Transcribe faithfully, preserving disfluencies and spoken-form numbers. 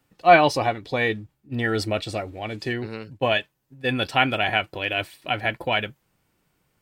I also haven't played near as much as I wanted to, mm-hmm. but in the time that I have played, I've I've had quite a